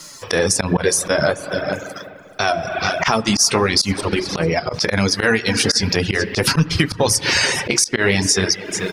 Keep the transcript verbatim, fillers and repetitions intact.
this and what is the, the uh, how these stories usually play out. And it was very interesting to hear different people's experiences.